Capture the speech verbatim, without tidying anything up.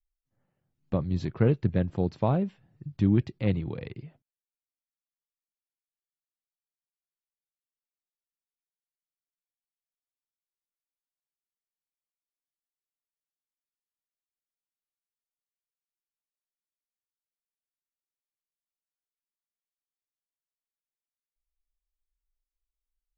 Bump music credit to Ben Folds five, Do It Anyway.